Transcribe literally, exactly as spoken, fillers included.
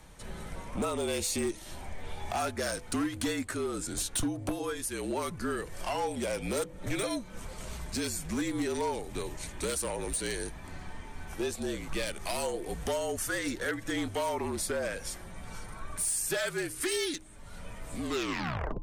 None of that shit. I got three gay cousins, two boys and one girl. I don't got nothing, you know? Just leave me alone, though. That's all I'm saying. This nigga got all a bald fade, everything bald on the sides. Seven feet.